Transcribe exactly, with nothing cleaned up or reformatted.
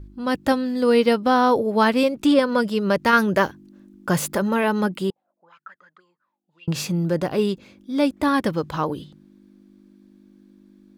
ꯃꯇꯝ ꯂꯣꯏꯔꯕ ꯋꯥꯔꯦꯟꯇꯤ ꯑꯃꯒꯤ ꯃꯇꯥꯡꯗ ꯀꯁꯇꯃꯔ ꯑꯃꯒꯤ ꯋꯥꯀꯠ ꯑꯗꯨ ꯌꯦꯡꯁꯤꯟꯕꯗ ꯑꯩ ꯂꯩꯇꯥꯗꯕ ꯐꯥꯎꯏ ꯫